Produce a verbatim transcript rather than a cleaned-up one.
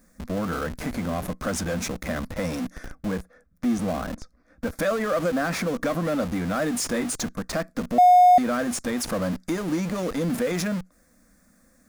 border and kicking off a presidential campaign with these lines. The failure of the national government of the United States to protect the border of the United States from an illegal invasion